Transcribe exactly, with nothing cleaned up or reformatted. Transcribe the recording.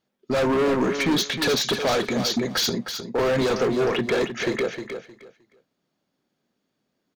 LaRue refused to testify against Nixon or any other Watergate figure.